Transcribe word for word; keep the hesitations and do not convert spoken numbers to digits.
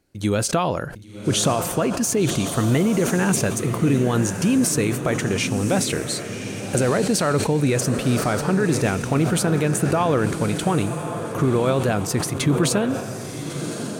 U S dollar, which saw a flight to safety from many different assets, including ones deemed safe by traditional investors. As I write this article, the S and P five hundred is down twenty percent against the dollar in twenty twenty, crude oil down sixty-two percent,